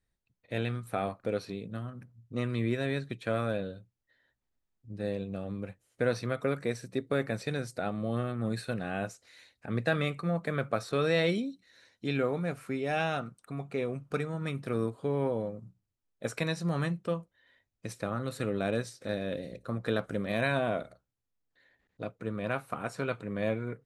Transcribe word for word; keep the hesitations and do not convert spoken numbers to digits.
El enfado, pero sí, no, ni en mi vida había escuchado del, del nombre. Pero sí me acuerdo que ese tipo de canciones estaban muy, muy sonadas. A mí también como que me pasó de ahí y luego me fui a, como que un primo me introdujo, es que en ese momento estaban los celulares, eh, como que la primera, la primera fase o la primera